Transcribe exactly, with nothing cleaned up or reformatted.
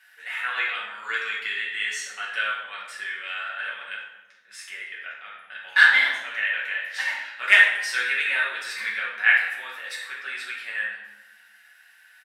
Hallie, I'm really good at this. I don't want to. Uh, I don't want to scare you, but I'm. I'm, I'm in. Okay, okay, okay. Okay. So here we go. We're just gonna go back and forth as quickly as we can.